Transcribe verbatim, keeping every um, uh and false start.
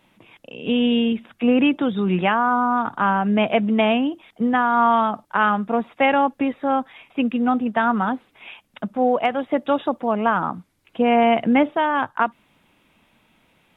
η σκληρή του δουλειά α, με εμπνέει να α, προσφέρω πίσω στην κοινότητά μας που έδωσε τόσο πολλά. Και μέσα από